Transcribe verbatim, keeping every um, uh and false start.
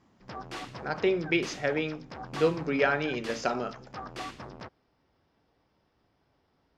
Nothing beats having dum biryani in the summer.